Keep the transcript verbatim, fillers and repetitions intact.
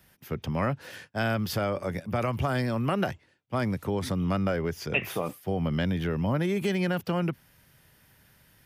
for tomorrow. Um, so, okay, but I'm playing on Monday, playing the course on Monday with a Excellent. former manager of mine. Are you getting enough time to